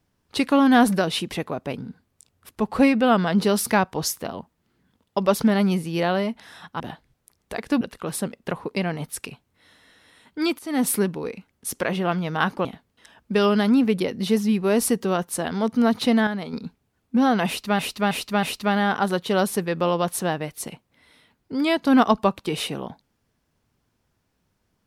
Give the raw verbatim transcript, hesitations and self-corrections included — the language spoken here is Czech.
Čekalo nás další překvapení. V pokoji byla manželská postel. Oba jsme na ní zírali a tak to dotklo se mi trochu ironicky. Nic si neslibuj, spražila mě má kolegyně. Bylo na ní vidět, že z vývoje situace moc nadšená není. Byla naštva, štva, štva, štvaná a začala si vybalovat své věci. Mě to naopak těšilo.